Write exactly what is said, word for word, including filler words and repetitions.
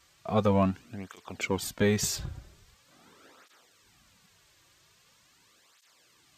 other one. Let me go control space.